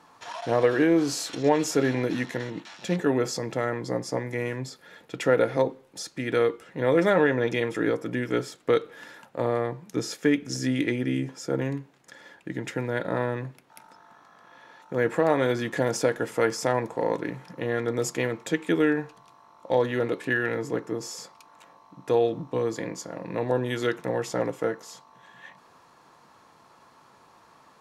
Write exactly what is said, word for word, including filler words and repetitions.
Now there is one setting that you can tinker with sometimes on some games to try to help speed up. You know, there's not very many games where you have to do this, but uh, this fake Z eighty setting, you can turn that on. The only problem is you kind of sacrifice sound quality, and in this game in particular, all you end up hearing is like this dull buzzing sound. No more music, no more sound effects.